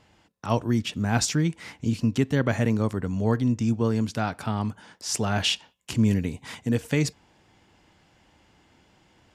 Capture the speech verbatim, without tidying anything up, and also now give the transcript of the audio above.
outreach mastery. And you can get there by heading over to morgandwilliams.com slash community. And if Facebook